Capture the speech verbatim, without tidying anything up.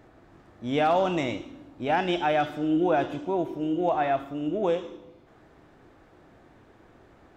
yaone, yani ayafungue, achukue ufunguo ayafungue